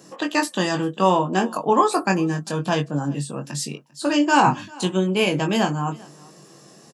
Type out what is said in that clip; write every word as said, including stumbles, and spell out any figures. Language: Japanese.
ポッドキャストやると、なんかおろそかになっちゃうタイプなんですよ、私。それが自分でダメだな。